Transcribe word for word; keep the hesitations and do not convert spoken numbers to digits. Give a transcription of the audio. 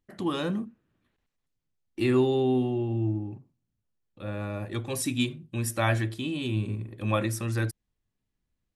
quarto ano, eu, ah, eu consegui um estágio aqui. Eu moro em São José.